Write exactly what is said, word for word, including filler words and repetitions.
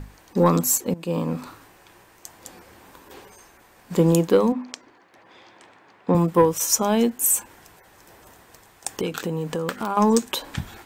once again the needle on both sides, take the needle out,